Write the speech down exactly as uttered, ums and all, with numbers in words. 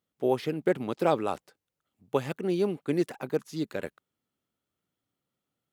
پوشن پیٹھ مہ تراو لتھ ۔ بہٕ ہیٚکہٕ نہٕ یِم کٕنتھ اگر ژٕ یہِ كركھ ۔